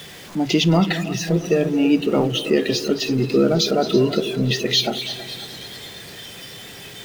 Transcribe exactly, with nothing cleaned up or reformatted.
Matxismoak gizartearen egitura guztiak estaltzen dituela salatu dute feministek sarri.